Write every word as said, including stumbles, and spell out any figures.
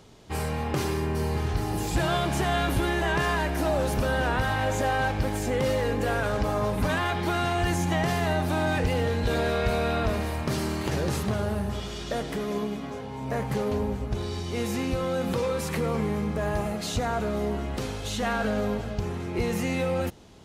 Sometimes when I close my eyes, I pretend I'm alright, but it's never enough. 'Cause my echo, echo is the only voice coming back. Shadow, shadow is the only